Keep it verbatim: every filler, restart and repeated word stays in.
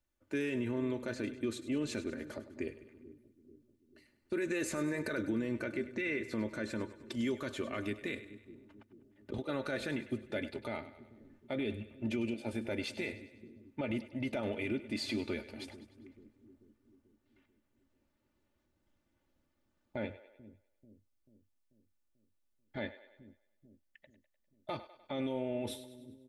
で、日本の会社よん社ぐらい買って、それでさんねんからごねんかけて、その会社の企業価値を上げて、他の会社に売ったりとか、あるいは上場させたりして、まあリ、リターンを得るっていう仕事をやってました。はい。はい。あ、あのー